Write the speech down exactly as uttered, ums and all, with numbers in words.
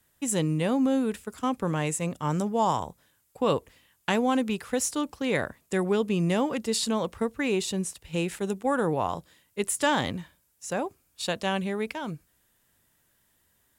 He's in no mood for compromising on the wall. Quote, I want to be crystal clear. There will be no additional appropriations to pay for the border wall. It's done. So, shutdown, here we come.